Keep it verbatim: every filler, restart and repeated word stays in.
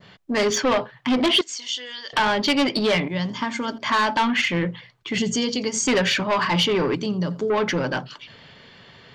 没错，哎，但是其实呃，这个演员他说他当时就是接这个戏的时候还是有一定的波折的，